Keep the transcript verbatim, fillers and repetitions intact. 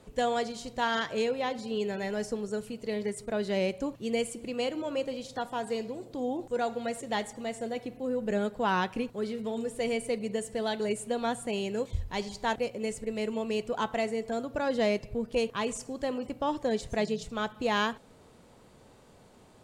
Então, a gente está, eu e a Dina, né, nós somos anfitriãs desse projeto, e nesse primeiro momento a gente está fazendo um tour por algumas cidades, começando aqui por Rio Branco, Acre, onde vamos ser recebidas pela Gleice Damasceno. A gente está, nesse primeiro momento, apresentando o projeto, porque a escuta é muito importante para a gente mapear